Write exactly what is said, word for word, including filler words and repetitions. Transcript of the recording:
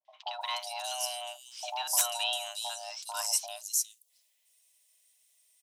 que o Brasil se deu tão bem em todos os esportes assim.